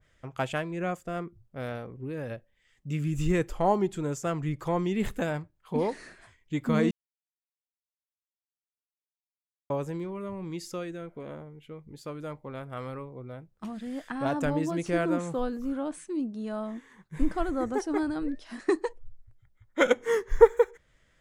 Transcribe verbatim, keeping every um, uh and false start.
قشنگ میرفتم روی دیویدی تا میتونستم ریکا میریختم، خب ریکای آوازه میوردم و میساییدم کلا شو میسابیدم کلا همه رو کلا. آره بعد تمیز میکردم. سالزی راست میگی ها، این کارو داداش منم میکرد.